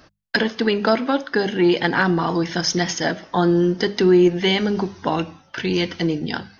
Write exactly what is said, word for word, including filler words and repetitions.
Rydw i'n gorfod gyrru yn aml wythnos nesaf, ond dydw i ddim yn gwybod pryd yn union.